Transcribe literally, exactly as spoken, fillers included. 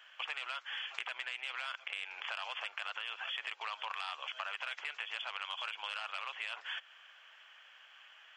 de niebla y también hay niebla en Zaragoza, en Calatayud, si circulan por la A dos. Para evitar accidentes, ya saben, lo mejor es moderar la velocidad.